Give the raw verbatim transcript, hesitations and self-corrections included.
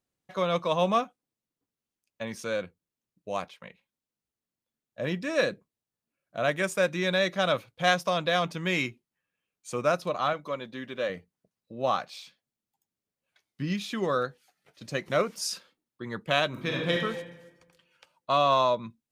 in Oklahoma? And he said, watch me. And he did. And I guess that D N A kind of passed on down to me. So that's what I'm going to do today. Watch. Be sure to take notes. Bring your pad and pen and paper. Um,